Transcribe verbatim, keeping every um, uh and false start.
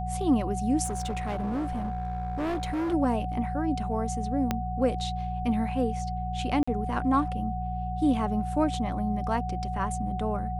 Seeing it was useless to try to move him, Laura turned away and hurried to Horace's room, which, in her haste, she entered without knocking, he having fortunately neglected to fasten the door.